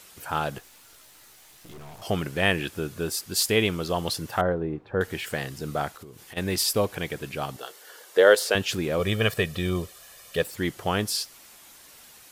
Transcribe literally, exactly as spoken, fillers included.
we've had, you know, home advantage. The, the, the stadium was almost entirely Turkish fans in Baku, and they still couldn't get the job done. They're essentially out. Even if they do get three points,